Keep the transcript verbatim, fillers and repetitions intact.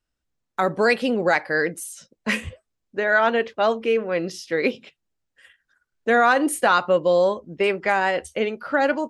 are breaking records. They're on a twelve game win streak. They're unstoppable. They've got an incredible